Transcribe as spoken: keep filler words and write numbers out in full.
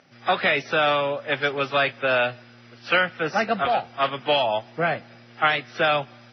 Okay, so if it was like the surface like a ball. Of, a, of a ball. Right. All right, so